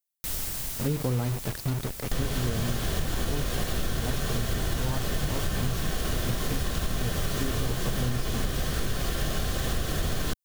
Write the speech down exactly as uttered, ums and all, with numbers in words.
võib-olla aitaks natuke kõrvu ja